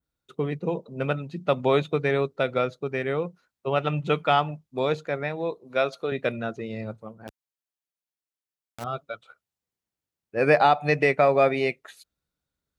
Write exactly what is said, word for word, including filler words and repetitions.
को भी तो न- मतलब जितना बॉयज को दे रहे हो उतना गर्ल्स को दे रहे हो, तो मतलब जो काम बॉयज कर रहे हैं वो गर्ल्स को भी करना चाहिए मतलब। हाँ कर, जैसे आपने देखा होगा अभी एक